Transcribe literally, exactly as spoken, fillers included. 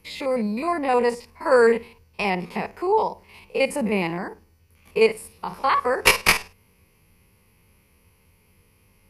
sure you're noticed, heard, and kept cool. It's a banner. It's a clapper.